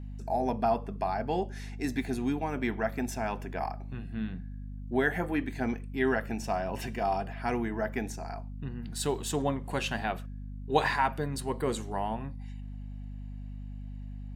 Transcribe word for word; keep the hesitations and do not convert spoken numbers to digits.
all about the Bible is because we want to be reconciled to God. Mm-hmm. Where have we become irreconciled to God? How do we reconcile? Mm-hmm. So, so one question I have: what happens? What goes wrong